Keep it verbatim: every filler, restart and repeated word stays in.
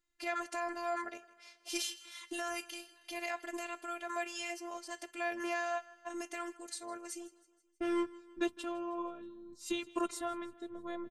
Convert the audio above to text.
Ya me está dando hambre. Lo de que quiere aprender a programar y eso, o sea, te planea meter a un curso o algo así. De hecho, sí, próximamente me voy a meter.